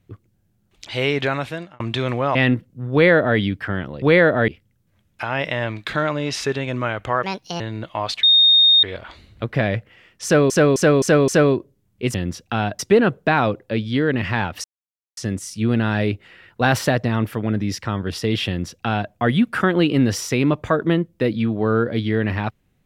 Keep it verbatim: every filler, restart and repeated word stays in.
Hey, Jonathan. I'm doing well. And where are you currently? Where are you? I am currently sitting in my apartment in Austria. Okay. So, so, so, so, so it's, uh, it's been about a year and a half since you and I last sat down for one of these conversations. Uh, are you currently in the same apartment that you were a year and a half?